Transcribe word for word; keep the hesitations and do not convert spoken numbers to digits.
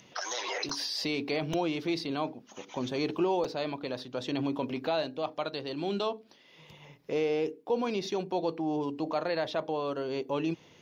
Sí, que es muy difícil, ¿no? Conseguir clubes, sabemos que la situación es muy complicada en todas partes del mundo. Eh, ¿Cómo inició un poco tu, tu carrera ya por eh, Olimpia?